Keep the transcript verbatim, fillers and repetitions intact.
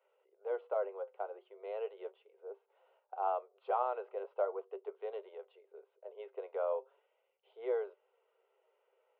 they're starting with kind of the humanity of Jesus. Um, John is going to start with the divinity of Jesus, and he's going to go, here's